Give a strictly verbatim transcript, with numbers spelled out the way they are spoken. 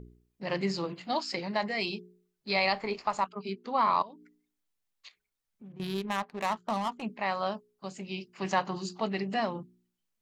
Era dezoito, não sei, uma idade aí. E aí ela teria que passar pro ritual de maturação, assim, pra ela conseguir usar todos os poderes dela.